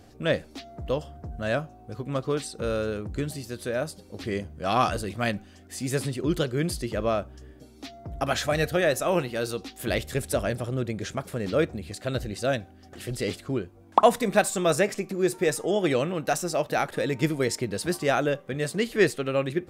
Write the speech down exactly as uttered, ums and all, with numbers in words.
Nee, doch. Naja, wir gucken mal kurz. Äh, günstigste zuerst. Okay, ja, also ich meine, sie ist jetzt nicht ultra günstig, aber... Aber schweineteuer jetzt auch nicht. Also vielleicht trifft es auch einfach nur den Geschmack von den Leuten nicht. Es kann natürlich sein. Ich finde sie echt cool. Auf dem Platz Nummer sechs liegt die U S P S Orion und das ist auch der aktuelle Giveaway-Skin. Das wisst ihr ja alle. Wenn ihr es nicht wisst oder noch nicht mit...